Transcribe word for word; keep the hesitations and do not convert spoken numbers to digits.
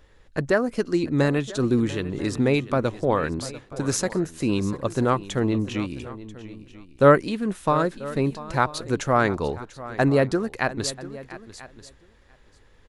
A delicately managed allusion is made by the horns to the second theme of the nocturne in G. There are even five faint taps of the triangle, and the idyllic atmosphere